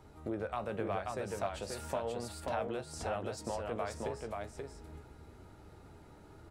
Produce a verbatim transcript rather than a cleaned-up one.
with other devices, with other devices such as phones, such as phones tablets, and other smart devices. Smart devices.